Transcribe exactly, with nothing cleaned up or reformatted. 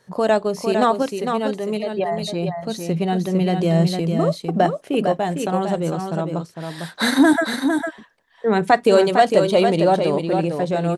Ancora così, no, forse fino al duemiladieci, forse fino al duemiladieci. Boh, vabbè, figo, pensa, non lo sapevo sta roba. No, ma infatti ogni volta, cioè io mi ricordo quelli che facevano